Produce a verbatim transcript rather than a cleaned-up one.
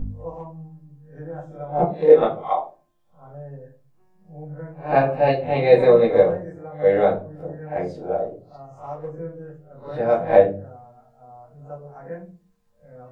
他他应该是用那个微软拍出来的，所以他拍。